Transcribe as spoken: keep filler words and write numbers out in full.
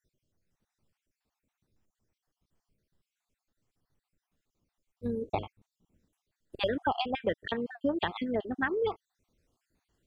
Ừm, dạ. Dạ, đúng rồi, em đang được anh hướng dẫn ăn người nước mắm á.